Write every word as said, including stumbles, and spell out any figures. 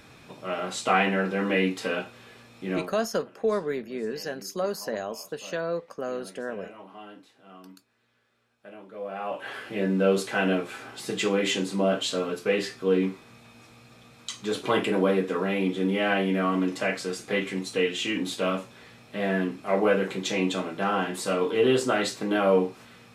uh, Steiner. They're made to, you know... Because of poor reviews and slow sales, the show closed early. I don't hunt. Um, I don't go out in those kind of situations much, so it's basically just plinking away at the range. And yeah, you know, I'm in Texas, the patron state of shooting stuff, and our weather can change on a dime. So it is nice to know